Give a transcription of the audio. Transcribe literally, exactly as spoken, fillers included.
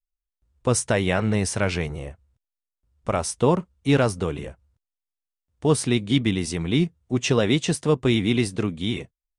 Постоянные сражения. Простор и раздолье. После гибели Земли у человечества появились другие,